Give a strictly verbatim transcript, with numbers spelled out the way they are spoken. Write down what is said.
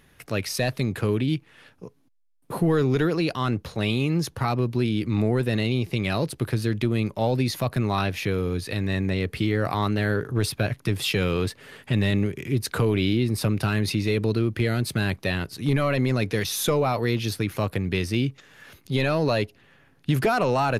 like Seth and Cody, who are literally on planes probably more than anything else because they're doing all these fucking live shows and then they appear on their respective shows and then it's Cody and sometimes he's able to appear on SmackDown. You know what I mean? Like they're so outrageously fucking busy, you know, like you've got a lot of